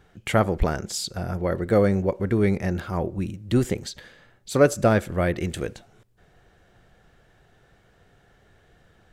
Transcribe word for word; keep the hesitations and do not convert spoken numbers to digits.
travel plans, uh, where we're going, what we're doing, and how we do things. So let's dive right into it.